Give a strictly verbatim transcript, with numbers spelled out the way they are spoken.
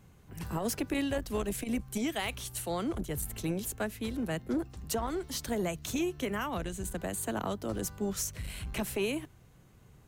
Ausgebildet wurde Philipp direkt von, und jetzt klingelt es bei vielen Wetten, John Strelecki. Genau, das ist der Bestsellerautor des Buchs Kaffee